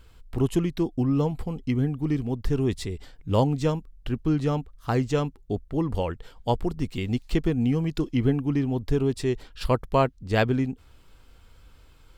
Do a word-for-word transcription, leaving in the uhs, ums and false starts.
প্রচলিত উল্লম্ফন ইভেন্টগুলির মধ্যে রয়েছে long jump, triple jump, high jump ও পোল ভল্ট। অপরদিকে, নিক্ষেপের নিয়মিত ইভেন্টগুলির মধ্যে রয়েছে শট পাট, জ্যাভেলিন।